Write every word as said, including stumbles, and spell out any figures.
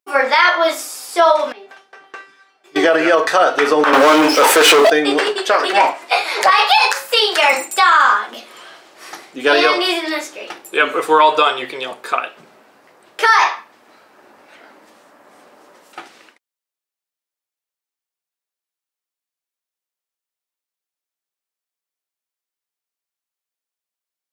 That was so amazing. You gotta yell cut. There's only one official thing. Charlie, come on. I can see your dog. You gotta and yell. And he's in the screen. Yep, if we're all done, you can yell cut. Cut!